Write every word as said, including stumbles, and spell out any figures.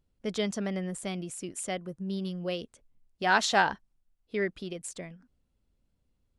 the gentleman in the sandy suit said with meaning weight. Yasha, he repeated sternly.